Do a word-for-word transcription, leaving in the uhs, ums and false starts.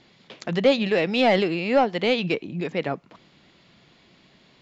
After that, you look at me, I look at you. After that, you get you get fed up.